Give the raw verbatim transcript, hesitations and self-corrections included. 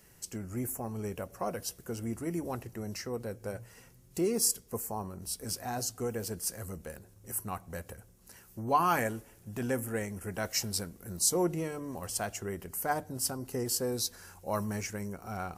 to reformulate our products, because we really wanted to ensure that the taste performance is as good as it's ever been, if not better, while delivering reductions in, in sodium or saturated fat in some cases, or measuring uh,